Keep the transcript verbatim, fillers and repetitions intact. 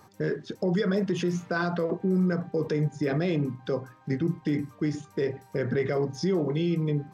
Eh, ovviamente c'è stato un potenziamento di tutte queste eh, precauzioni in,